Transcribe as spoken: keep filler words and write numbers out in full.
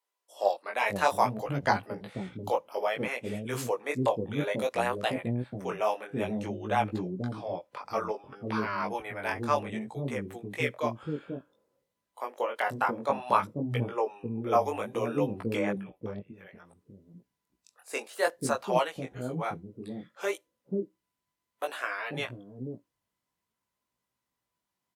หอบมาได้ถ้าความกดอากาศมันกดเอาไว้ไม่ให้หรือฝนไม่ตกหรืออะไรก็แล้วแต่ฝุ่นละอองมันยังอยู่ได้มันถูกหอบเอาลมมันพาพวกนี้มาได้เข้ามาอยู่ในกรุงเทพกรุงเทพก็ความกดอากาศต่ำก็หมักเป็นลมเราก็เหมือนโดนลมแก๊สลงไปใช่ไหมครับสิ่งที่จะสะท้อนให้เห็นก็คือว่าเฮ้ยปัญหาเนี่ย